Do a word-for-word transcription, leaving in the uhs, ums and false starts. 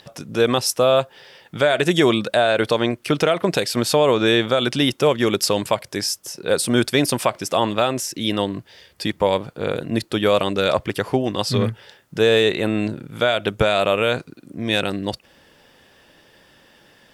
Det mesta värdet i guld är utav en kulturell kontext, som vi sa då. Det är väldigt lite av guldet som faktiskt som utvinns som faktiskt används i någon typ av eh, nyttogörande applikation. Alltså mm. det är en värdebärare mer än något.